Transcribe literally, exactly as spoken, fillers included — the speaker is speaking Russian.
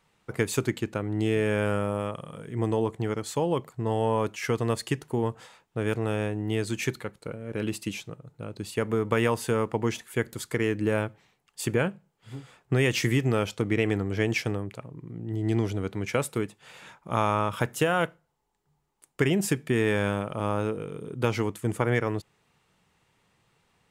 Так, я все-таки там не иммунолог, не вирусолог, но что-то навскидку, наверное, не звучит как-то реалистично. Да? То есть я бы боялся побочных эффектов скорее для себя, угу. но и очевидно, что беременным женщинам там, не, не нужно в этом участвовать. А, хотя, в принципе, а, даже вот в информированном